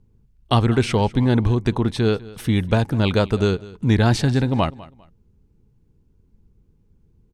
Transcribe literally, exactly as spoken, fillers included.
അവരുടെ shopping അനുഭവത്തെക്കുറിച്ച് feedback നൽകാത്തത് നിരാശാജനകമാണ്.